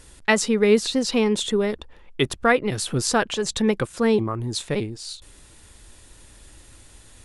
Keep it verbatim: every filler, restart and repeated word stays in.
As he raised his hands to it, its brightness was such as to make a flame on his face.